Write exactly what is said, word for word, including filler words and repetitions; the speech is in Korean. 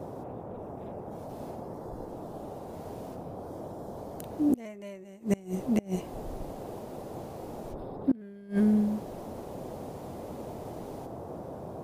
네네네 네 네. 음.